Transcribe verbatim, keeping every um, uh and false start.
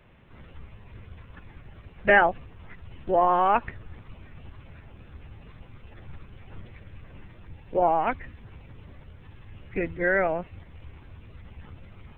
Bell. Walk. Walk. Good girl.